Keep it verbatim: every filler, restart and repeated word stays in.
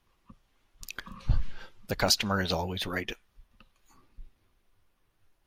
The customer is always right.